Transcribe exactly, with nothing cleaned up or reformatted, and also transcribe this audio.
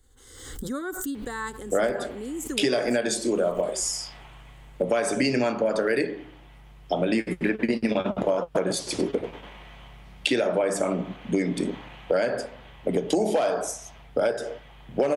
Your feedback and support right? means the Killer in the studio voice. The voice the Beenie Man part already. I'm going to leave the Beenie Man part of the studio. Killer voice and doing thing, right? I get two files, right? One